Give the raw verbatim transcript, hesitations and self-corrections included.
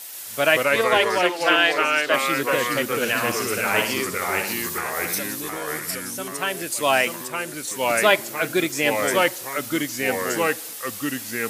But I but feel I like sometimes, time, especially with the type of analysis that I do, that I do, that I do, sometimes it's like, sometimes it's like, it's like a good example. It's like a good example. It's like a good example.